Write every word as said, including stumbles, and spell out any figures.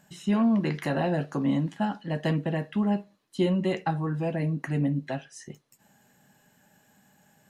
La condición del cadáver comienza, la temperatura tiende a volver a incrementarse.